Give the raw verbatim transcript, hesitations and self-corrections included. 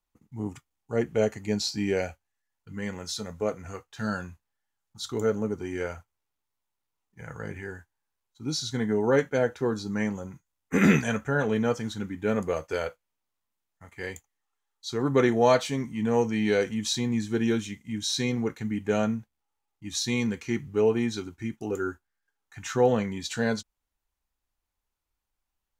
moved right back against the, uh, the mainland on a button hook turn. Let's go ahead and look at the, uh, yeah, right here. So this is going to go right back towards the mainland, and apparently nothing's going to be done about that. Okay, so everybody watching, you know, the uh, you've seen these videos, you, you've seen what can be done, you've seen the capabilities of the people that are controlling these trans